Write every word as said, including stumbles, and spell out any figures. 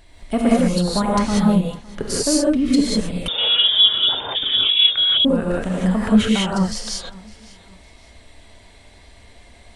Everything was quite tiny, but so beautifully work of an accomplished artist.